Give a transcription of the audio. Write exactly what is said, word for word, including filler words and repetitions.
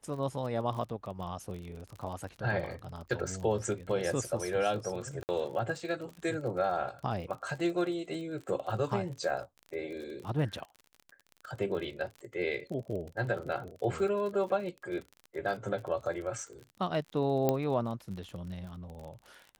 通のそのヤマハとか、まあそういう川崎とかはあるかなと思うんですけど、はい、ちょっとスポーツっぽいやつとかもいろいろあると思うんですけど、私が乗ってるのが、はい、まあ、カテゴリーで言うとアドベンチャーっていう、はい、アドベンチャーカテゴリーになってて、ほうほうなんだろうな、オフロードバイクってなんとなくわかります？あ、えっと、要はなんつうんでしょうね、あの、